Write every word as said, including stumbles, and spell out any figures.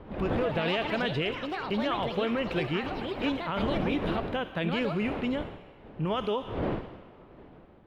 ᱯᱟᱹᱛᱭᱟᱹᱣ ᱫᱟᱲᱮᱭᱟᱜ ᱠᱟᱱᱟ ᱡᱮ ᱤᱧᱟᱹᱜ ᱚᱯᱚᱭᱮᱱᱴᱢᱮᱱᱴ ᱞᱟᱹᱜᱤᱫ ᱤᱧ ᱟᱨᱦᱚᱸ ᱢᱤᱫ ᱦᱟᱯᱛᱟ ᱛᱟᱸᱜᱤ ᱦᱩᱭᱩᱜ ᱛᱤᱧᱟ? ᱱᱚᱣᱟ ᱫᱚ